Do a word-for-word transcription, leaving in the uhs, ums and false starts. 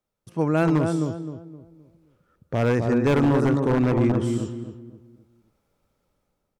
poblanos para defendernos del coronavirus.